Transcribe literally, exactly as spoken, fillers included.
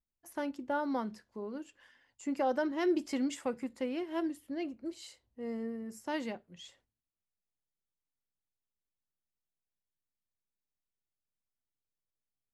sanki daha mantıklı olur. Çünkü adam hem bitirmiş fakülteyi hem üstüne gitmiş e, staj yapmış.